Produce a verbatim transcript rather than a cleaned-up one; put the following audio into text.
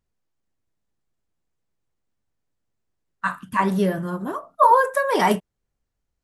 Ah, italiano é uma boa também. Aí